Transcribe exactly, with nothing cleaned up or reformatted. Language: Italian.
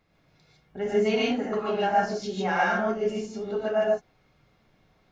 Presidente del Comitato Siciliano dell'Istituto per la